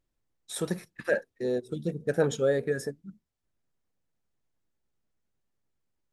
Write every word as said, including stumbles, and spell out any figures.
صوتك اتكتم، آه، صوتك اتكتم شويه كده سنة.